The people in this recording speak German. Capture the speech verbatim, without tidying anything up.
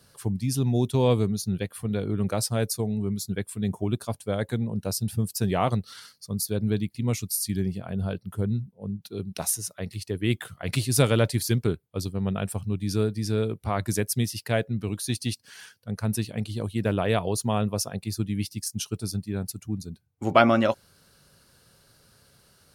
vom Dieselmotor, wir müssen weg von der Öl- und Gasheizung, wir müssen weg von den Kohlekraftwerken und das in fünfzehn Jahren. Sonst werden wir die Klimaschutzziele nicht einhalten können und äh, das ist eigentlich der Weg. Eigentlich ist er relativ simpel. Also wenn man einfach nur diese, diese paar Gesetzmäßigkeiten berücksichtigt, dann kann sich eigentlich auch jeder Laie ausmalen, was eigentlich so die wichtigsten Schritte sind, die dann zu tun sind. Wobei man ja auch